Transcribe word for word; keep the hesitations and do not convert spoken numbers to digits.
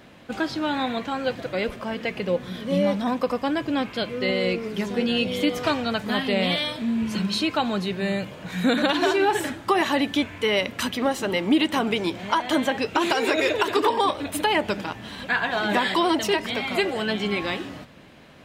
昔はあの短冊とかよく書いたけど、今なんか書かなくなっちゃって、逆に季節感がなくなって寂しいかも自分。私はすっごい張り切って書きましたね。見るたんびにあ短冊あ短冊あここもツタヤとか学校の近くとか全部同じ願い。